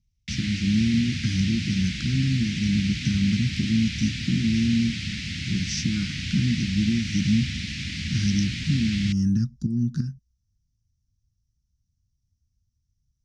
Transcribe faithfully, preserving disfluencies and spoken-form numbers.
ahari igana kandi omuyaga nigutambura kilomita ikumi n'emwe buri shaaha kandi ebyiro ziri ahari ikumi na mwenda kwonka.